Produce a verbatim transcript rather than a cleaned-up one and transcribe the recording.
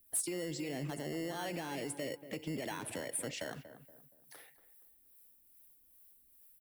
Steelers unit has a lot of guys that, that can get after it for sure.